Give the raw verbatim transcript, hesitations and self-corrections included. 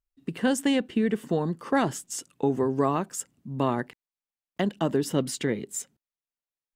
because they appear to form crusts over rocks, bark, and other substrates.